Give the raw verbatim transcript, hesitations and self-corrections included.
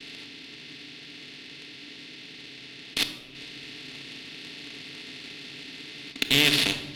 Isso.